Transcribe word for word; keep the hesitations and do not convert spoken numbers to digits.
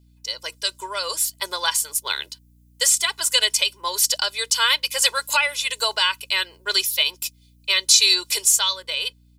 like the growth and the lessons learned. This step is going to take most of your time because it requires you to go back and really think and to consolidate